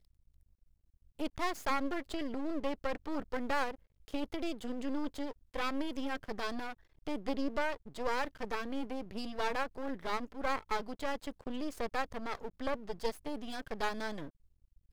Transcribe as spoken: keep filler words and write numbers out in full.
इत्थै सांभर च लून दे भरपूर भंडार, खेतड़ी झुंझुनू च त्राह्‌में दियां खदानां ते दरीबा ज्वार खदानें ते भीलवाड़ा कोल रामपुरा आगुचा च खु'ल्ली सतह थमां उपलब्ध जस्ते दियां खदानां न।